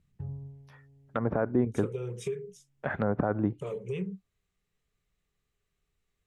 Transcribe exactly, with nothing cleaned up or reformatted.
احنا متعادلين كده. تصدق أنا نسيت. احنا متعادلين. متعادلين.